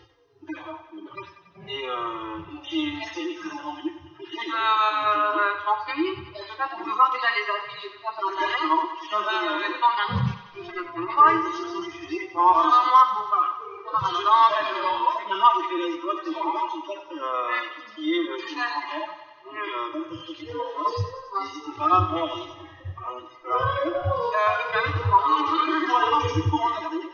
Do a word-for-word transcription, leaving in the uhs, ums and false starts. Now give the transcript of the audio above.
D'accord. Et euh, tes séries précédentes minutes euh, trente minutes. Je sais pas, on peut voir déjà les affiches et tout ça sur internet. Euh, les bandes c'est moins bon. Finalement, j'ai fait la école, c'est vraiment tout ce qui est le documentaire. Donc, même pour ceux qui sont en France, n'hésitez pas à voir.